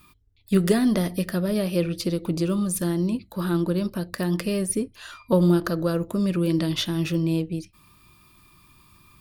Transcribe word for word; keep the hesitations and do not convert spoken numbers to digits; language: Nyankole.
Uganda ekaba yaherukire kugira omuzaani kuhangura empaka nk'ezi omu mwaka gwa rukumi rwenda nshanju n'ebiri.